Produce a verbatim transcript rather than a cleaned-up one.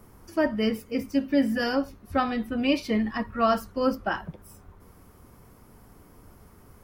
For this is to preserve from information across postbacks.